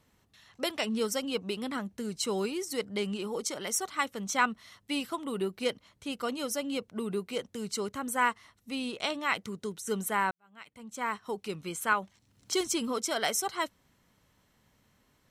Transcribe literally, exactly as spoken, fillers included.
Bên cạnh nhiều doanh nghiệp bị ngân hàng từ chối duyệt đề nghị hỗ trợ lãi suất hai phần trăm vì không đủ điều kiện, thì có nhiều doanh nghiệp đủ điều kiện từ chối tham gia vì e ngại thủ tục rườm rà và ngại thanh tra hậu kiểm về sau. Chương trình hỗ trợ lãi suất hai